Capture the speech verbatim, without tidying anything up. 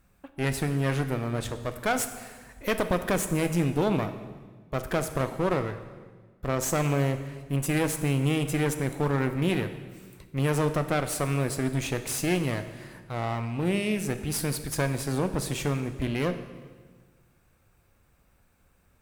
Я сегодня неожиданно начал подкаст. Это подкаст «Не один дома», подкаст про хорроры, про самые интересные и неинтересные хорроры в мире. Меня зовут Татар, со мной соведущая Ксения. Мы записываем специальный сезон, посвященный Пиле.